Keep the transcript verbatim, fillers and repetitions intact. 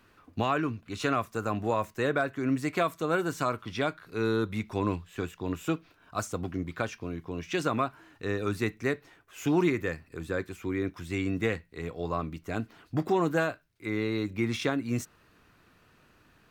Malum geçen haftadan bu haftaya belki önümüzdeki haftalara da sarkacak e, bir konu söz konusu. Aslında bugün birkaç konuyu konuşacağız ama e, özetle Suriye'de, özellikle Suriye'nin kuzeyinde e, olan biten, bu konuda e, gelişen insan